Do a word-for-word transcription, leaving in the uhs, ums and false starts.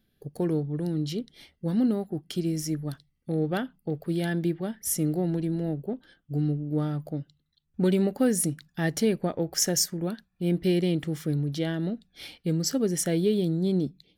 kukola obulungi wamu n'okukkirizibwa oba okuyambibwa singa omulimu ogwo gumuggwaako. Buli mukozi ateekwa okusasulwa empeera entuufu emugyamu emusobozesa ye yennyini